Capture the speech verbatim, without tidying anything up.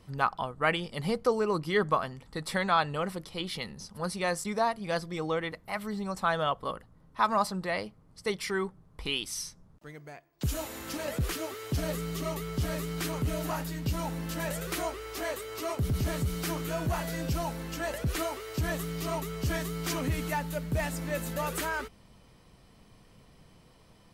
not already, and hit the little gear button to turn on notifications. Once you guys do that, you guys will be alerted every single time I upload. Have an awesome day. Stay true. Peace. Bring it back. True, true, true, true, true, true, true. You're watching True, true, true, true, true, true. You're watching True, true, true, true, true, true. He got the best fits of all time.